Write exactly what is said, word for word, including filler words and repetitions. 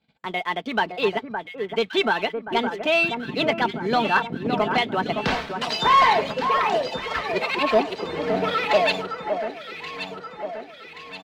And the, and the tea bag is, the tea bag can stay in the cup longer compared to a second. Okay. Okay.